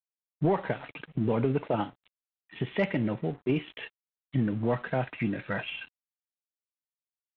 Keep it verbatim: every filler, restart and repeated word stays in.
Warcraft: Lord of the Clans is the second novel based in the Warcraft universe.